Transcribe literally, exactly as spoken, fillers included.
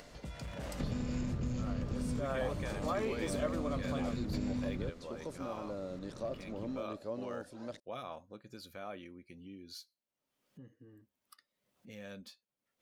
Why is everyone I'm playing negative? Like, oh, wow, look at this value we can use. Mm-hmm. And